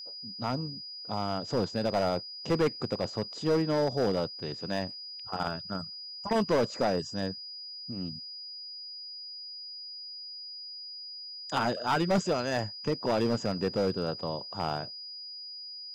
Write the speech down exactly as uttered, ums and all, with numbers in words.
なん、あー、そうですね。だから、ケベックとかそっち寄りの方だったですよね。はい。うんトロントは近いですね。うん。あ、ありますよね。結構ありますよね。デトロイトだと。はい。